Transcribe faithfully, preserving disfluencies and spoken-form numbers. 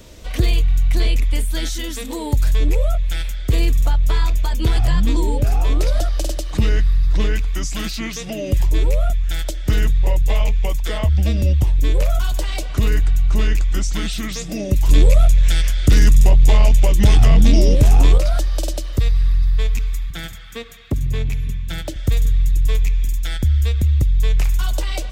Клик, клик, ты слышишь звук? Ты попал под мой каблук. Клик, клик, ты слышишь звук? Ты попал под каблук. Клик, клик, ты слышишь звук? Ты попал под мой каблук.